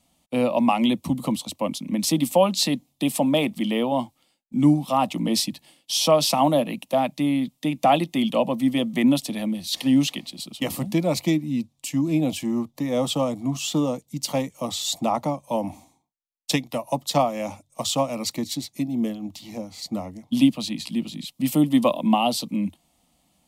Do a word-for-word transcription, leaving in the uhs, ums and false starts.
øh, og mangle publikumsresponsen. Men set i forhold til det format, vi laver nu radiomæssigt, så savner jeg det ikke. Der, det, det er dejligt delt op, og vi er ved at vende os til det her med skrivesketches. Og sådan. Ja, for det, der er sket i tyve enogtyve, det er jo så, at nu sidder I tre og snakker om ting, der optager jer, og så er der sketches ind imellem de her snakke. Lige præcis, lige præcis. Vi følte, vi var meget sådan